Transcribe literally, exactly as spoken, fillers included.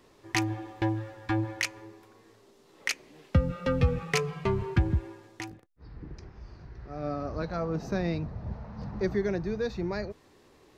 Uh, like I was saying, if you're gonna do this, you might